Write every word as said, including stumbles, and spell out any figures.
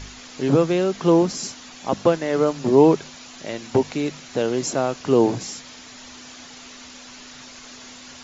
Rivervale Close, Upper Neram Road and Bukit Teresa Close.